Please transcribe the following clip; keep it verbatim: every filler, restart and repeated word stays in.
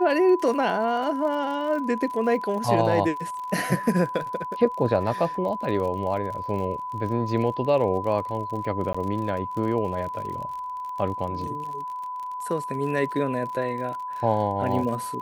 言われるとな、出てこないかもしれないです。結構じゃあ中洲のあたりはもうあれだよ、その別に地元だろうが観光客だろうみんな行くような屋台がある感じ。みんなそうですね、みんな行くような屋台があります。